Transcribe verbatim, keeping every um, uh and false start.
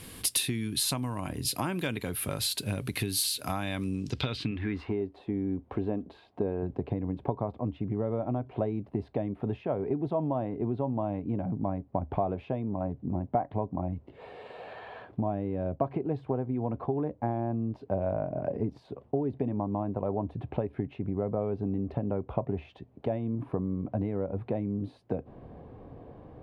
to summarize, I'm going to go first uh, because I am the person who is here to present the the Cane and Rinse podcast on Chibi Robo, and I played this game for the show. It was on my it was on my you know my, my pile of shame, my my backlog, my my uh, bucket list, whatever you want to call it, and uh, it's always been in my mind that I wanted to play through Chibi Robo as a Nintendo published game from an era of games that